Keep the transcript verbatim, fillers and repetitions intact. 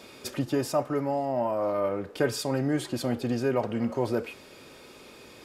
Expliquer simplement euh, quels sont les muscles qui sont utilisés lors d'une course d'appui.